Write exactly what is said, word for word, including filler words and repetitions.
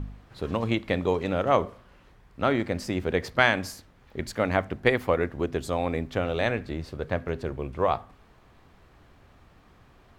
So no heat can go in or out. Now you can see if it expands, it's going to have to pay for it with its own internal energy, so the temperature will drop.